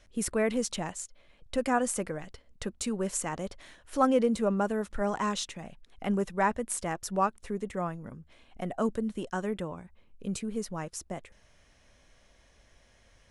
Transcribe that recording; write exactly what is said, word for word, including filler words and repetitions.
He squared his chest, took out a cigarette, took two whiffs at it, flung it into a mother-of-pearl ashtray, and with rapid steps walked through the drawing-room and opened the other door into his wife's bedroom.